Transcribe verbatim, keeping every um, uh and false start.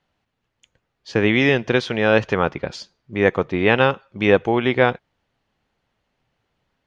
Se divide en tres unidades temáticas: vida cotidiana, vida pública y vida social.